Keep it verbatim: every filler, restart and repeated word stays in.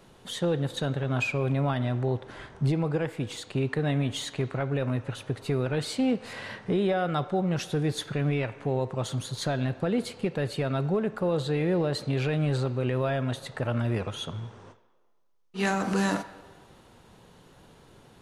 Сегодня в центре нашего внимания будут демографические, экономические проблемы и перспективы России. И я напомню, что вице-премьер по вопросам социальной политики Татьяна Голикова заявила о снижении заболеваемости коронавирусом. Я бы